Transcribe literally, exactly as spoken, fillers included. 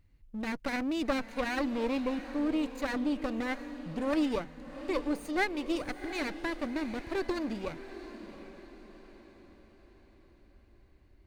नाकामी दा ख्याल मेरे लेई पूरी चाल्ली कन्नै द्रोही ऐ ते उसलै मिगी अपने आपै कन्नै नफरत होंदी ऐ।